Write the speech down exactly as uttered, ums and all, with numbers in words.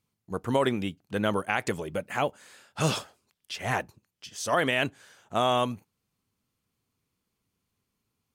We're promoting the, the number actively, but how? Oh, Chad, sorry, man. Um,